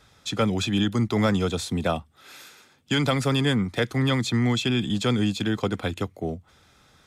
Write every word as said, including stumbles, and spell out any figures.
시간 오십일 분 동안 이어졌습니다. 윤 당선인은 대통령 집무실 이전 의지를 거듭 밝혔고